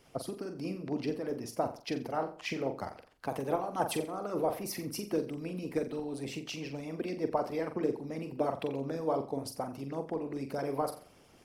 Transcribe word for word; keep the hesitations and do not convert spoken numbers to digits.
la sută din bugetele de stat, central și local. Catedrala Națională va fi sfințită duminică douăzeci și cinci noiembrie de Patriarhul Ecumenic Bartolomeu al Constantinopolului, care va